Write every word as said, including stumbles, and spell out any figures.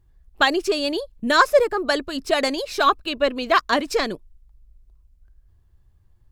పనిచేయని, నాసిరకం బల్బు ఇచ్చాడని shop keeper మీద అరిచాను.